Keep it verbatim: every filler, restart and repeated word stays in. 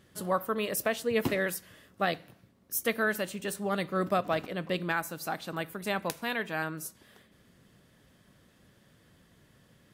work for me, especially if there's like stickers that you just want to group up like in a big massive section. Like for example, planner gems.